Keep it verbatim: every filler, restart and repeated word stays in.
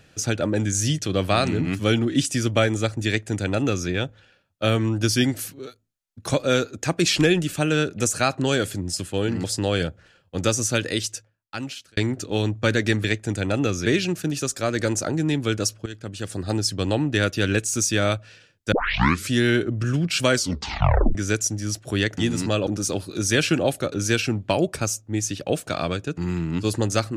es halt am Ende sieht oder wahrnimmt, mhm. weil nur ich diese beiden Sachen direkt hintereinander sehe. Ähm, deswegen ko- äh, tappe ich schnell in die Falle, das Rad neu erfinden zu wollen, mhm. aufs Neue. Und das ist halt echt anstrengend und bei der Game direkt hintereinander sehen. Invasion finde ich das gerade ganz angenehm, weil das Projekt habe ich ja von Hannes übernommen. Der hat ja letztes Jahr da viel Blut, Schweiß und gesetzt in dieses Projekt. Mhm. Jedes Mal und ist auch sehr schön aufge- sehr schön baukastenmäßig aufgearbeitet, mhm. so dass man Sachen